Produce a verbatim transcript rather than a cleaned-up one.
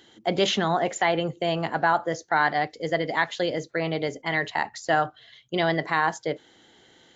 additional exciting thing about this product is that it actually is branded as Enertech. So, you know, in the past, if